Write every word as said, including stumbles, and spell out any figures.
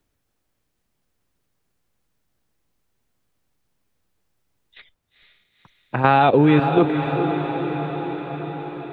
Ah, uy, eso es lo que...